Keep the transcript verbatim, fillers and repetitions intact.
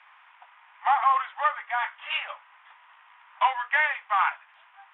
My oldest brother got killed over gang violence.